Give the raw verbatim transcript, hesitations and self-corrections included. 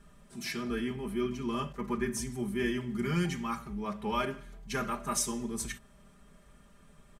puxando aí um novelo de lã para poder desenvolver aí um grande marco regulatório de adaptação a mudanças climáticas.